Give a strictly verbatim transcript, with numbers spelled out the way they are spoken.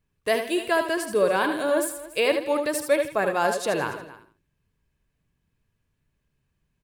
تحقیقاتس دوران ٲس ایئرپورٹس پٮ۪ٹھ پرواز چلان۔